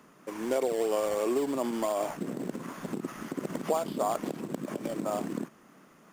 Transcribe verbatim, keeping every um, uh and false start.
metal uh, aluminum uh, flat stocks, and then uh,